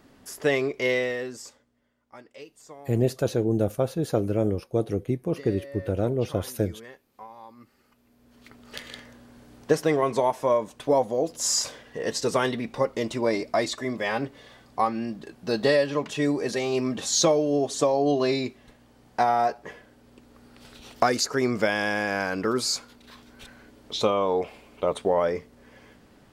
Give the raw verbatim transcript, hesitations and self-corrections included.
En esta segunda fase saldrán los cuatro equipos que disputarán los ascensos. This thing runs off of twelve volts. It's designed to be put into a ice cream van. Um, the Digital two is aimed so solely at ice cream vendors. So that's why